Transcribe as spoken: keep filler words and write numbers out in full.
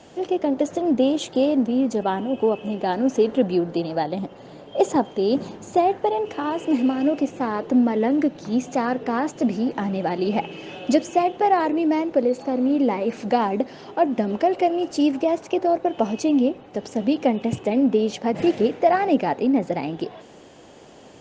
Serial के contestant देश के वीर जवानों को अपने गानों से ट्रिब्यूट देने वाले हैं। इस हफ्ते सेट पर इन खास मेहमानों के साथ मलंग की स्टार कास्ट भी आने वाली है। जब सेट पर आर्मी मैन, पुलिसकर्मी, लाइफ गार्ड और दमकल कर्मी चीफ गेस्ट के तौर पर पहुंचेंगे, तब सभी कंटेस्टेंट देशभक्ति के तराने गाते नजर आएंगे।